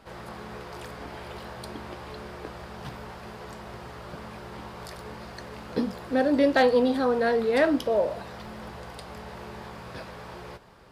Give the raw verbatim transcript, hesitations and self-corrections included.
Meron din tayong inihaw na liempo.